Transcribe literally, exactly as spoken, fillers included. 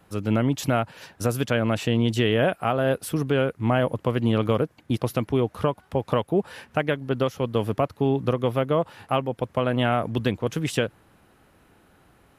dynamiczna. Zazwyczaj ona się nie dzieje, ale służby mają odpowiedni algorytm i postępują krok po kroku, tak jakby doszło do wypadku drogowego albo podpalenia budynku. Oczywiście